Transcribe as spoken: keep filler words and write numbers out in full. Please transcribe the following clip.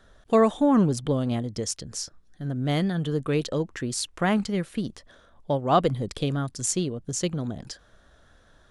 or a horn was blowing at a distance, and the men under the great oak tree sprang to their feet, while Robin Hood came out to see what the signal meant.